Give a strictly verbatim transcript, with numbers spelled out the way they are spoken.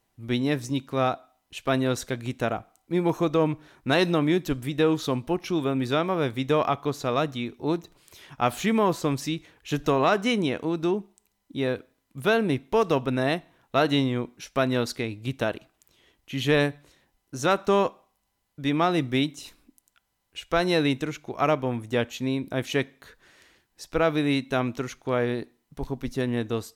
by nevznikla španielská gitara. Mimochodom, na jednom YouTube videu som počul veľmi zaujímavé video, ako sa ladí úd a všimol som si, že to ladenie údu je veľmi podobné ladeniu španielskej gitary. Čiže za to by mali byť Španieli trošku Arabom vďační, aj však spravili tam trošku aj pochopiteľne dosť